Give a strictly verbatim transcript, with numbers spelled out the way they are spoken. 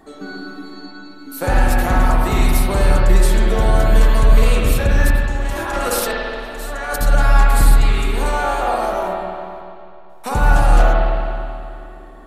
Fast car, V twelve, bitch, you going in the meat. Hella shit, fast that I can see. Oh, oh.